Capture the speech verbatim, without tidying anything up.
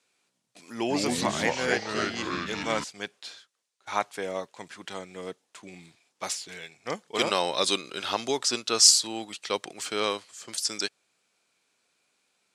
lose Vereine, die irgendwas mit Hardware, Computer, Nerdtum basteln, ne? Oder? Genau, also in Hamburg sind das so, ich glaube, ungefähr fünfzehn, sechzehn